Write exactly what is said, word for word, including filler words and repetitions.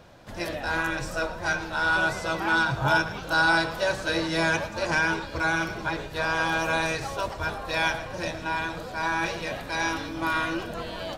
ทิตาสัพพันนาสมาหัตตาจะสยัตติหังพรหมจาริสุปัจจะเทนังกายกรรมัง